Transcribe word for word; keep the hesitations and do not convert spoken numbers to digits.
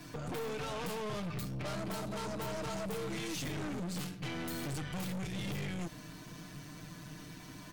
put on my, my, my, my, my boogie shoes, 'cause the boogie with you